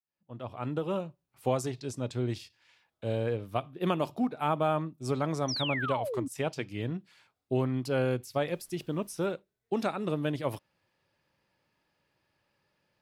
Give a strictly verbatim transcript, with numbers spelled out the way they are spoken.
Und auch andere. Vorsicht ist natürlich äh, immer noch gut, aber so langsam kann man wieder auf Konzerte gehen. Und äh, zwei Apps, die ich benutze, unter anderem, wenn ich auf